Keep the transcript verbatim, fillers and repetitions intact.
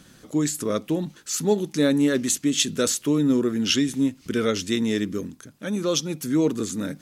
беспокойство о том, смогут ли они обеспечить достойный уровень жизни при рождении ребенка. Они должны твердо знать,